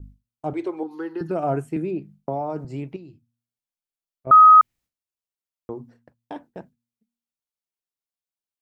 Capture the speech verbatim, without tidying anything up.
अभी तो मुंबई ने तो आरसीबी और जीटी